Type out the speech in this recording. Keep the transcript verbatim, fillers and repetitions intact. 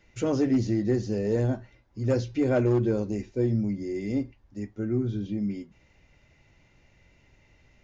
Champs-Élysées désert, il aspira l'odeur des feuilles mouillées, des pelouses humides.